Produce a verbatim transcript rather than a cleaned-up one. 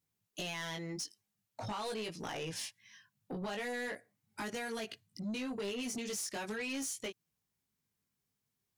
and quality of life, what are, are there like new ways, new discoveries that